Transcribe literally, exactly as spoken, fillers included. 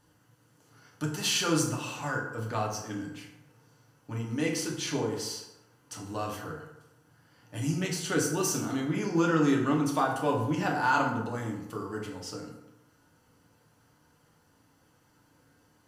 But this shows the heart of God's image. When he makes a choice to love her. And he makes a choice. Listen, I mean, we literally, in Romans five twelve, we have Adam to blame for original sin.